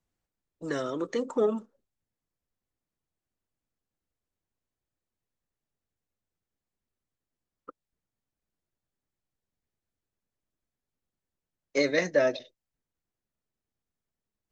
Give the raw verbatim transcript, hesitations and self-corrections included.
Não, não tem como. É verdade.